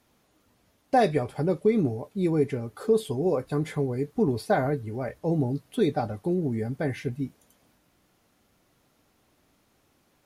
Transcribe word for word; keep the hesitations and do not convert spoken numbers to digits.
代表团的规模意味着科索沃将成为布鲁塞尔以外欧盟最大的公务员办事地。